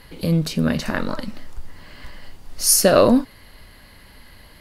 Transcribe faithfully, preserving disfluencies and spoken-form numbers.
into my timeline. So